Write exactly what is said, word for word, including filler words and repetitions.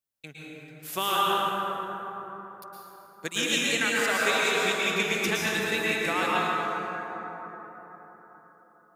fun. But even in our salvation, we can be tempted to think that God